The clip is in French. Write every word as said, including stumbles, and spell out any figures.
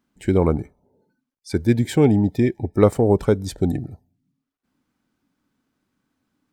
tués dans l'année. Cette déduction est limitée au plafond retraite disponible.